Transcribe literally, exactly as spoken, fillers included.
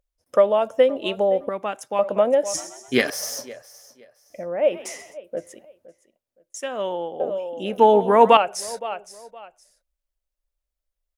prologue thing, Evil Robots Walk Among Us? Yes. Yes. Yes. All right. Let's see. Let's see. So, Evil Robots.